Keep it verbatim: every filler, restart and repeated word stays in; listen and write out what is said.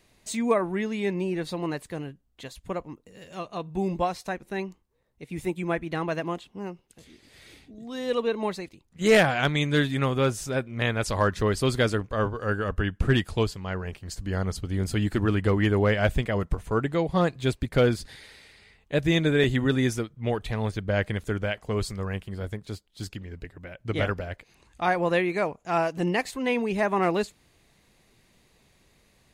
you are really in need of someone that's going to just put up a, a boom bust type of thing, if you think you might be down by that much, well, a little bit more safety. Yeah, I mean, there's, you know, those, that, man, that's a hard choice. Those guys are are, are pretty, pretty close in my rankings, to be honest with you, and so you could really go either way. I think I would prefer to go Hunt just because at the end of the day, he really is the more talented back, and if they're that close in the rankings, I think just, just give me the bigger back, the yeah. better back. All right, well, there you go. Uh, the next name we have on our list,